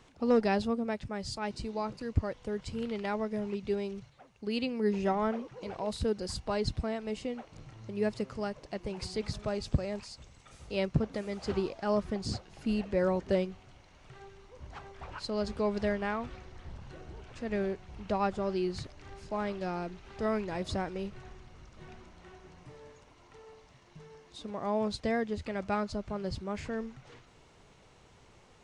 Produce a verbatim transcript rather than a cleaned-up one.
Hello guys, welcome back to my Sly two walkthrough part thirteen, and now we're going to be doing leading Rajan and also the spice plant mission. And you have to collect, I think, six spice plants and put them into the elephant's feed barrel thing. So let's go over there now. Try to dodge all these flying uh, throwing knives at me. So we're almost there, just going to bounce up on this mushroom.